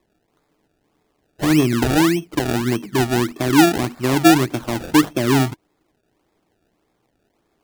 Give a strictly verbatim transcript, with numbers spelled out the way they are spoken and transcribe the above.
تاننباوم که از بزرگترین افراد متخصص در این